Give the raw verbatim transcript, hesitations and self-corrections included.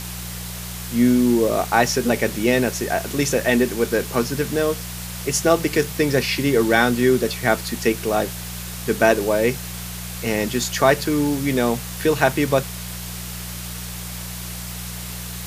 you, uh, I said like at the end, at least I ended with a positive note. It's not because things are shitty around you that you have to take life the bad way, and just try to, you know, feel happy about